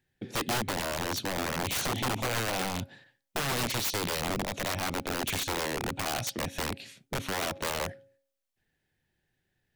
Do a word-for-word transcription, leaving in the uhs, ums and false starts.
that you've been on as well. Anything we're, uh, we're interested in, not that I haven't been interested in in the past, I think, if we're out there.